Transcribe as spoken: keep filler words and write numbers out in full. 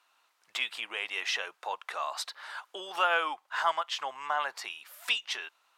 Dookie Radio Show podcast. Although how much normality featured